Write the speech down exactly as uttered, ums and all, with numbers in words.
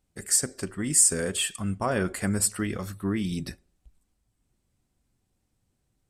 Accepted research on biochemistry of greed.